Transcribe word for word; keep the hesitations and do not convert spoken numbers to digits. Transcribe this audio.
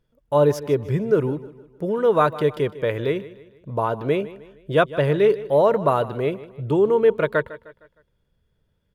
और इसके भिन्न रूप पूर्ण वाक्य के पहले, बाद में या पहले और बाद में दोनों में प्रकट